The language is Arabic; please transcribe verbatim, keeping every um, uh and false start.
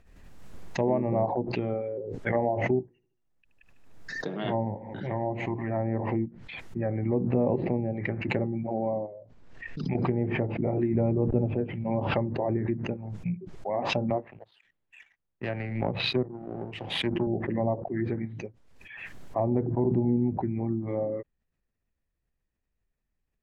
طبعا انا هاخد آه، امام عاشور. تمام. اه امام عاشور يعني رهيب. يعني الواد ده اصلا يعني كان في كلام ان هو ممكن يمشي في الاهلي. لا الواد ده انا شايف ان هو خامته عاليه جدا و- واحسن لاعب في مصر. يعني مؤثر وشخصيته في الملعب كويسه جدا. عندك برضو مين ممكن نقول؟